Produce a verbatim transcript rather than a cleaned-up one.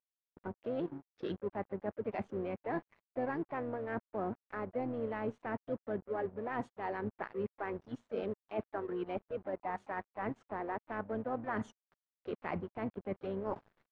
Okey, cikgu kata apa dekat sini kata, terangkan mengapa ada nilai satu per dua belas dalam takrifan jisim atom relatif berdasarkan skala karbon dua belas. Okey, tadi kan kita tengok